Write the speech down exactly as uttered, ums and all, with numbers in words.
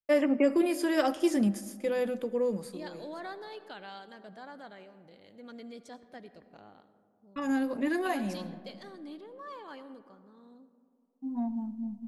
え、でも逆にそれ飽きずに続けられるところもすいや、ごいですよ。終わらないから、なんかダラダラ読んで、で、まあ、ね、寝ちゃったりとか、もあ、うなるほど。寝る前友に読んで。達って、あ、寝る前は読むかな。うんうんうんうん